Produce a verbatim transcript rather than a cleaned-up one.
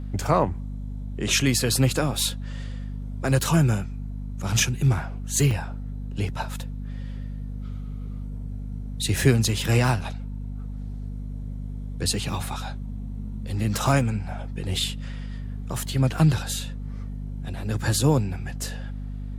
Ein Traum? Ich schließe es nicht aus. Meine Träume waren schon immer sehr lebhaft. Sie fühlen sich real an. Bis ich aufwache. In den Träumen bin ich oft jemand anderes. Eine andere Person mit